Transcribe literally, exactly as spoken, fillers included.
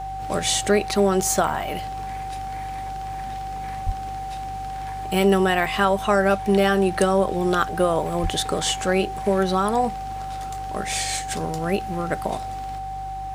or straight to one side. And no matter how hard up and down you go, it will not go. It will just go straight horizontal or straight vertical.